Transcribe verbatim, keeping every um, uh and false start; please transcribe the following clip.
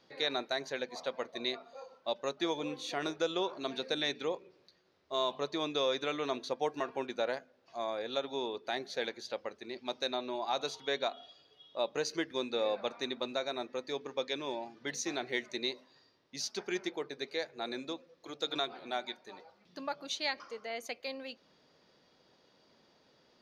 ನಾನು ಥ್ಯಾಂಕ್ಸ್ ಹೇಳಕ್ಕೆ ಇಷ್ಟಪಡ್ತೀನಿ. ಪ್ರತಿಯೊಂದು ಕ್ಷಣದಲ್ಲೂ ನಮ್ಮ ಜೊತೆಲೇ ಇದ್ದರು, ಪ್ರತಿಯೊಂದು ಇದರಲ್ಲೂ ನಮ್ಗೆ ಸಪೋರ್ಟ್ ಮಾಡ್ಕೊಂಡಿದ್ದಾರೆ. ಎಲ್ಲರಿಗೂ ಥ್ಯಾಂಕ್ಸ್ ಹೇಳಕ್ಕೆ ಇಷ್ಟಪಡ್ತೀನಿ. ಮತ್ತು ನಾನು ಆದಷ್ಟು ಬೇಗ ಪ್ರೆಸ್ ಮೀಟ್ಗೊಂದು ಬರ್ತೀನಿ. ಬಂದಾಗ ನಾನು ಪ್ರತಿಯೊಬ್ಬರ ಬಗ್ಗೆನೂ ಬಿಡಿಸಿ ನಾನು ಹೇಳ್ತೀನಿ. ಇಷ್ಟು ಪ್ರೀತಿ ಕೊಟ್ಟಿದ್ದಕ್ಕೆ ನಾನೆಂದೂ ಕೃತಜ್ಞನಾಗಿರ್ತೀನಿ. ತುಂಬ ಖುಷಿ ಆಗ್ತಿದೆ. Second week